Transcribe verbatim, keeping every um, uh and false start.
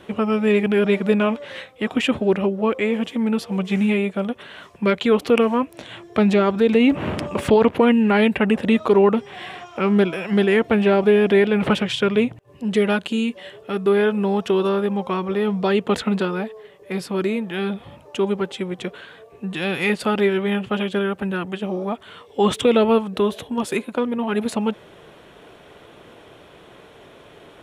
ਪਤਾ ਦੇਖ ਰੇਕ ਦੇ ਨਾਲ ਇਹ ਕੁਛ ਹੋਰ ਹੋਊਗਾ, ਇਹ ਹਜੇ ਮੈਨੂੰ ਸਮਝ ਨਹੀਂ ਆਈ ਇਹ ਗੱਲ। ਬਾਕੀ ਉਸ ਤੋਂ ਇਲਾਵਾ ਪੰਜਾਬ ਦੇ ਲਈ four point nine thirty three crore ਮਿਲ ਮਿਲੇ ਪੰਜਾਬ ਦੇ ਰੇਲ ਇਨਫਰਾਸਟਰਕਚਰ ਲਈ, ਜਿਹੜਾ ਕਿ ਦੋ ਹਜ਼ਾਰ ਨੌ ਚੌਦ੍ਹਾਂ ਦੇ ਮੁਕਾਬਲੇ ਬਾਈ ਪਰਸੈਂਟ ਜ਼ਿਆਦਾ ਹੈ ਇਸ ਵਾਰੀ ਚੌਵੀ ਪੱਚੀ ਵਿੱਚ। ਇਹ ਸਾਰਾ ਰੇਲਵੇ ਇਨਫਰਾਸਟਰਕਚਰ ਜਿਹੜਾ ਪੰਜਾਬ ਵਿੱਚ ਹੋਊਗਾ। ਉਸ ਤੋਂ ਇਲਾਵਾ ਦੋਸਤੋ ਬਸ ਇੱਕ ਗੱਲ ਮੈਨੂੰ ਹਾਲੇ ਵੀ ਸਮਝ